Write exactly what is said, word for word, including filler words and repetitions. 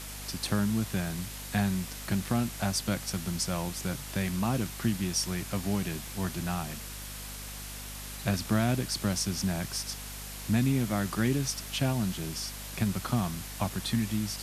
to turn within and confront aspects of themselves that they might have previously avoided or denied. As Brad expresses next, many of our greatest challenges can become opportunities